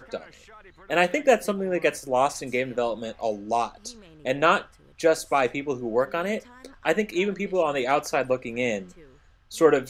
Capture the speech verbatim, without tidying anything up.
on it. And I think that's something that gets lost in game development a lot. And not just by people who work on it. I think even people on the outside looking in sort of